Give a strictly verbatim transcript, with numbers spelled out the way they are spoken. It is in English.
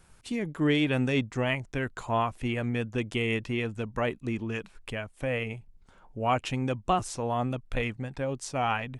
He agreed, and they drank their coffee amid the gaiety of the brightly lit cafe, watching the bustle on the pavement outside.